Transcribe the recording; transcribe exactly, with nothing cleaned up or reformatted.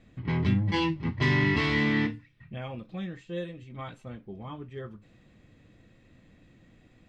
Now on the cleaner settings, you might think, well, why would you ever